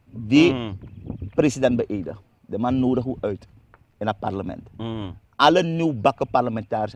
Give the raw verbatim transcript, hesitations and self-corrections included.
die mm. president beëdigd. De man nodigt u uit in het parlement. Mm. Alle nieuwbakken parlementariërs